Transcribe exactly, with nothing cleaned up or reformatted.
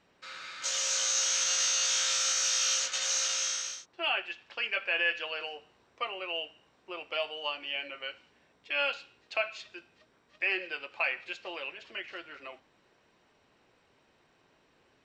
So I just cleaned up that edge a little, put a little little bevel on the end of it. Just touch the end of the pipe just a little, just to make sure there's no